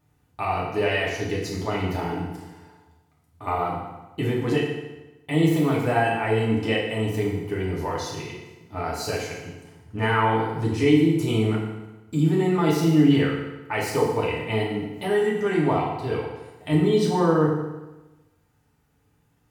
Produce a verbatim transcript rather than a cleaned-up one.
uh, did I actually get some playing time. Uh, if it was it anything like that, I didn't get anything during the varsity uh, session. Now, the J V team, even in my senior year, I still played, and, and I did pretty well, too. And these were